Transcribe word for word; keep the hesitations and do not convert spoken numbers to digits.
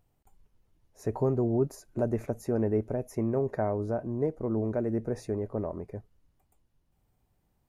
Secondo Woods, la deflazione dei prezzi non causa né prolunga le depressioni economiche.